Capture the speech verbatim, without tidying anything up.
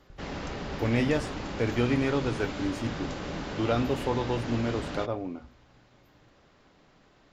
Con ellas perdió dinero desde el principio, durando solo dos números cada una.